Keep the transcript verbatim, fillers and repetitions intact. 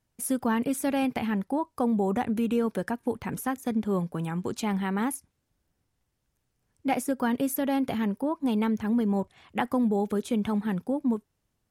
Sứ quán Israel tại Hàn Quốc công bố đoạn video về các vụ thảm sát dân thường của nhóm vũ trang Hamas. Đại sứ quán Israel tại Hàn Quốc ngày năm tháng mười một đã công bố với truyền thông Hàn Quốc một